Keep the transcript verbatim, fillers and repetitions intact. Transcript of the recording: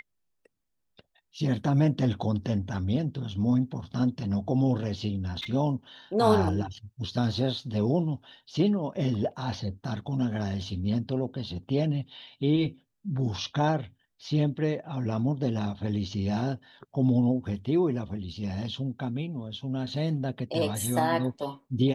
Ciertamente el contentamiento es muy importante, no como resignación No, a no. las circunstancias de uno, sino el aceptar con agradecimiento lo que se tiene y buscar. Siempre hablamos de la felicidad como un objetivo y la felicidad es un camino, es una senda que te va llevando Exacto. día